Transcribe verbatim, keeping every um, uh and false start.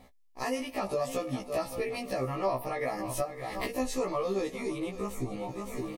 Ha dedicato la sua vita a sperimentare una nuova fragranza che trasforma l'odore di urina in profumo.